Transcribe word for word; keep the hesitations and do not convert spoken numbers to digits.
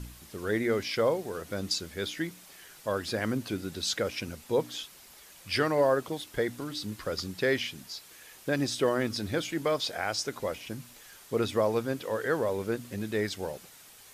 the radio show where events of history are examined through the discussion of books, journal articles, papers, and presentations. Then historians and history buffs ask the question, what is relevant or irrelevant in today's world?